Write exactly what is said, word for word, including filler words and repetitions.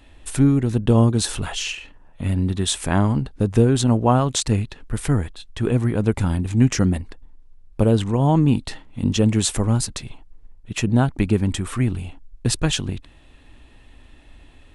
Food of the dog is flesh, and it is found that those in a wild state prefer it to every other kind of nutriment. But as raw meat engenders ferocity, it should not be given too freely, especially